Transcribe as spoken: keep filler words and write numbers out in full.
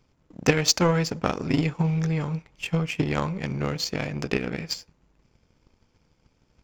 There are stories about Li Hongleong, Zhou Zhiyong, and Nur Xia in the database.